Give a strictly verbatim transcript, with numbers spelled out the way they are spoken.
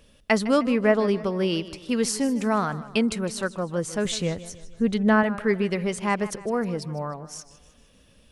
As will be readily believed, he was soon drawn into a circle of associates who did not improve either his habits or his morals.